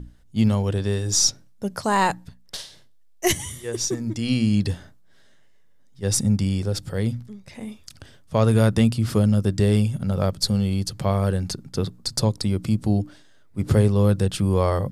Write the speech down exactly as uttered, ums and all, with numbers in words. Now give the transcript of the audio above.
You know what it is. The clap. Yes, indeed. Yes, indeed. Let's pray. Okay. Father God, thank you for another day, another opportunity to pod and to, to, to talk to your people. We pray, Lord, that you are